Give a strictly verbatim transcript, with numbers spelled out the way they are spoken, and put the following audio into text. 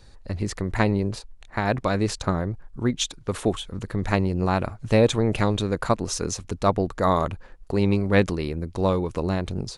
and his companions had, by this time, reached the foot of the companion ladder, there to encounter the cutlasses of the doubled guard, gleaming redly in the glow of the lanterns.